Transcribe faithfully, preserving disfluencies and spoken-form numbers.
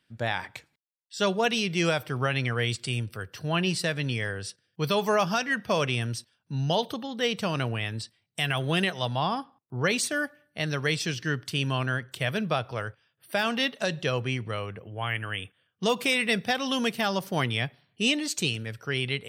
back. So what do you do after running a race team for twenty-seven years with over one hundred podiums, multiple Daytona wins, and a win at Le Mans? Racer and the Racers Group team owner Kevin Buckler founded Adobe Road Winery. Located in Petaluma, California, he and his team have created